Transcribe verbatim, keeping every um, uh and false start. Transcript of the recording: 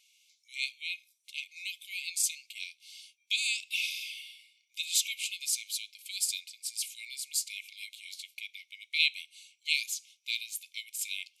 We're, we're not quite in sync yet. But the description of this episode, the first sentence is, Fran is mistakenly accused of kidnapping a baby. Yes, that is, the, I would say,